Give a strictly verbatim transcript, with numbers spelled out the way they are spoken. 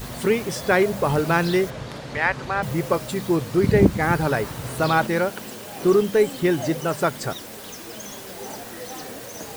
Free style पहलवानले म्याटमा विपक्षीको दुईटै काँधलाई समातेर तुरुन्तै खेल जित्न सक्छ।